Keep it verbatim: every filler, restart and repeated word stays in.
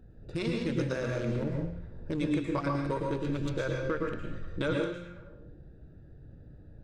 Ten can put that anymore, and you can find the coefficient of static friction. Notice